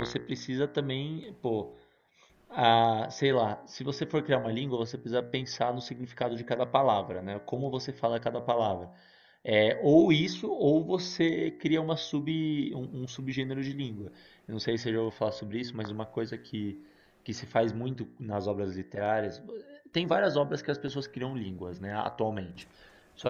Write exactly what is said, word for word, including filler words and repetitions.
você precisa também, pô, a, sei lá, se você for criar uma língua, você precisa pensar no significado de cada palavra, né? Como você fala cada palavra. É, ou isso, ou você cria uma sub, um, um subgênero de língua. Eu não sei se eu já vou falar sobre isso, mas uma coisa que, que se faz muito nas obras literárias... Tem várias obras que as pessoas criam línguas, né, atualmente. Só